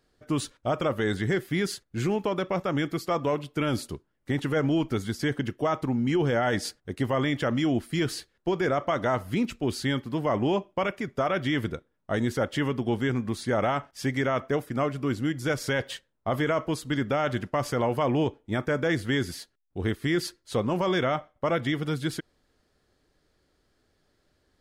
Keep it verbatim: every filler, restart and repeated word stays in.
através de refis junto ao Departamento Estadual de Trânsito. Quem tiver multas de cerca de quatro mil reais, equivalente a mil F I R S, poderá pagar vinte por cento do valor para quitar a dívida. A iniciativa do governo do Ceará seguirá até o final de dois mil e dezessete. Haverá a possibilidade de parcelar o valor em até dez vezes. O refis só não valerá para dívidas de